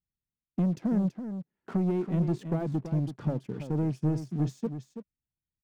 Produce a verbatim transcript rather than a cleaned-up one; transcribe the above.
in turn, create and describe the team's culture. So there's this recipro-